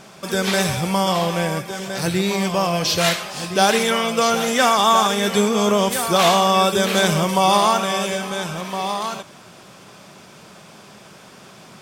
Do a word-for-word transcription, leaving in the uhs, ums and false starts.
مهمان علی باشد در این دنیای دور افتاد مهمان